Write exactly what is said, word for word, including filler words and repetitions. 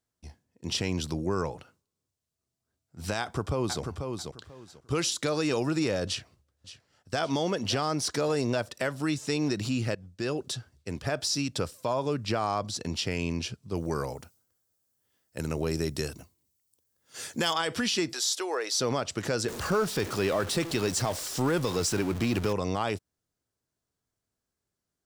and change the world. That proposal, that proposal, proposal pushed Scully over the edge. At that moment, John Scully left everything that he had built in Pepsi to follow Jobs and change the world. And in a way, they did. Now, I appreciate this story so much because it perfectly articulates how frivolous that it would be to build a life